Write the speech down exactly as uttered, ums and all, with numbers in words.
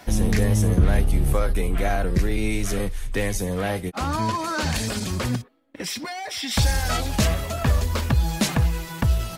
Dancing, dancing like you fucking got a reason. Dancing like it. Alright, express yourself.